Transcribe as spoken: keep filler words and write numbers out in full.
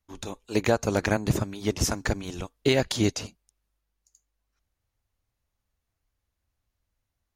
Legato alla grande famiglia di San Camillo e a Chieti.